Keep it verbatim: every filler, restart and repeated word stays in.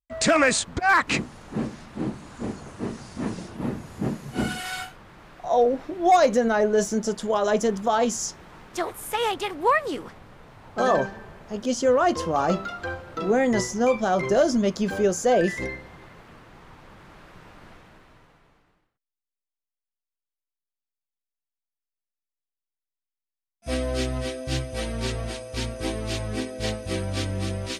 Thomas, back! Oh, why didn't I listen to Twilight advice? Don't say I did warn you! Oh, I guess you're right, Twi. Wearing a snowplow does make you feel safe.